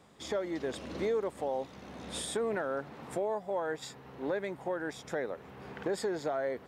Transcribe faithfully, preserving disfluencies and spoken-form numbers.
Show you this beautiful Sooner four horse living quarters trailer. This is a